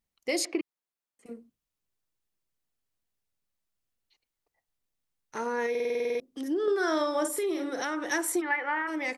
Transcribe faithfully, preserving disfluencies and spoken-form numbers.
Desde criança. Assim. Ai, não, assim, a- assim, lá, lá na minha